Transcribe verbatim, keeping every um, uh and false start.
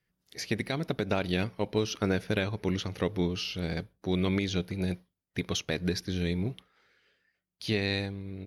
Σχετικά με τα πεντάρια, όπως ανέφερα, έχω πολλούς ανθρώπους ε, που νομίζω ότι είναι τύπος πέντε στη ζωή μου και